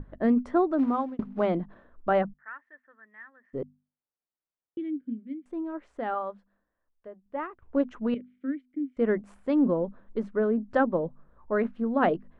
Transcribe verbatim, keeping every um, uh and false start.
until the moment when, by a process of analysis, in convincing ourselves that that which we at first considered single is really double, or if you like,